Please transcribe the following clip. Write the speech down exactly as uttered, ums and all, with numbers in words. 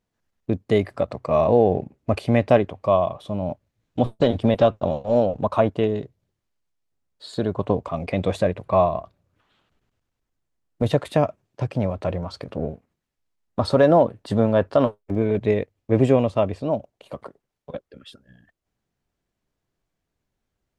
売っていくかとかを、まあ、決めたりとか、その、もうすでに決めてあったものを、まあ、改定することをかん検討したりとか、めちゃくちゃ多岐にわたりますけど、まあ、それの自分がやったのは、ウェブで、ウェブ上のサービスの企画をやってましたね。